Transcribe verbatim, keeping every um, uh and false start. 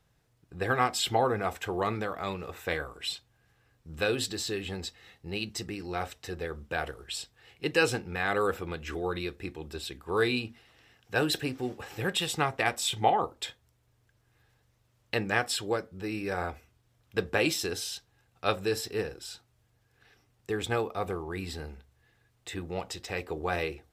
They're not smart enough to run their own affairs. Those decisions need to be left to their betters. It doesn't matter if a majority of people disagree. Those people, they're just not that smart. And that's what the uh, the basis of this is. There's no other reason to want to take away